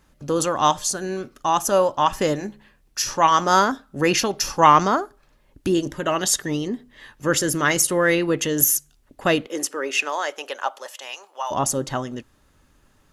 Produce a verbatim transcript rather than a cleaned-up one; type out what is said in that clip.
Those are often also often trauma, racial trauma being put on a screen versus my story, which is quite inspirational, I think, and uplifting while also telling the